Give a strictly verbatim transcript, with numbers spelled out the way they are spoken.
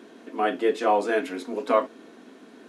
It might get y'all's interest. We'll talk